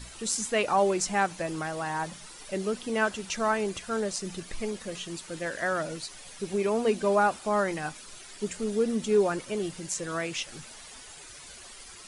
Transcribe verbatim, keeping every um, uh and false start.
just as they always have been, my lad, and looking out to try and turn us into pincushions for their arrows, if we'd only go out far enough, which we wouldn't do on any consideration.